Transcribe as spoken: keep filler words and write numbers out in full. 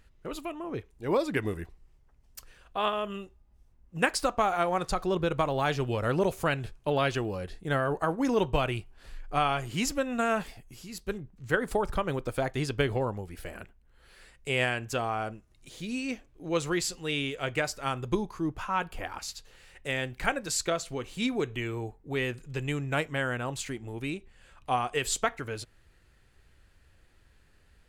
It was a fun movie. It was a good movie. Um, next up, I, I want to talk a little bit about Elijah Wood, our little friend Elijah Wood. You know, our, our wee little buddy. Uh, he's been uh, he's been very forthcoming with the fact that he's a big horror movie fan, and uh, he was recently a guest on the Boo Crew podcast and kind of discussed what he would do with the new Nightmare on Elm Street movie uh, if Spectrevism.